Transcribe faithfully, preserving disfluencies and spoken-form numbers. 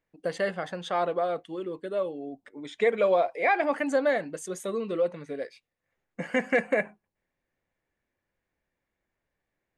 انت شايف عشان شعري بقى طويل وكده و- ومش كيرل، هو يعني هو كان زمان بس بستخدمه دلوقتي ما تقلقش.